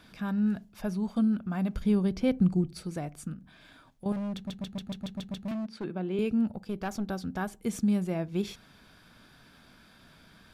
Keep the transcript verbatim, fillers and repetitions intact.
kann versuchen, meine Prioritäten gut zu setzen und zu überlegen, okay, das und das und das ist mir sehr wichtig.